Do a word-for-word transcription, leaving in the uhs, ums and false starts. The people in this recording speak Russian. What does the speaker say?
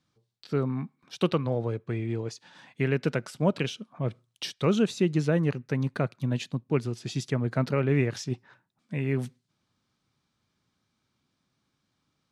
что-то новое появилось. Или ты так смотришь, а что же все дизайнеры-то никак не начнут пользоваться системой контроля версий? И